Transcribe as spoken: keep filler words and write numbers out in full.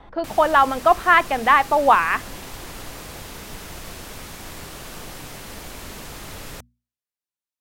คือคนเรามันก็พลาดกันได้ปะวะ